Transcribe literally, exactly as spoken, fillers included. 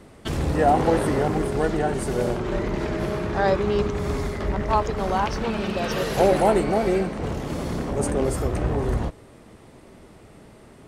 Yeah, I'm with you. I'm right behind you, Savannah. Alright, we need... I'm popping the last one and you guys are... Oh, money, money! Let's go, let's go. Keep moving.